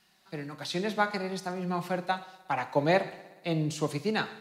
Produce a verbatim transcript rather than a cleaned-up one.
pero en ocasiones va a querer esta misma oferta para comer en su oficina